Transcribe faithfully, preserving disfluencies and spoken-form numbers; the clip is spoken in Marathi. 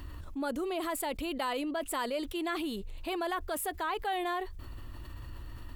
मधुमेहासाठी डाळिंब चालेल की नाही हे मला कसं काय कळणार?